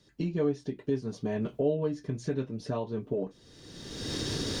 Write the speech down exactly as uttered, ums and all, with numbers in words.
Egoistic businessmen always consider themselves important.